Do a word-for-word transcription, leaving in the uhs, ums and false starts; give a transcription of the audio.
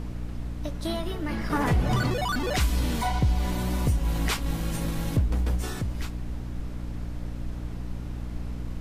I gave you my heart.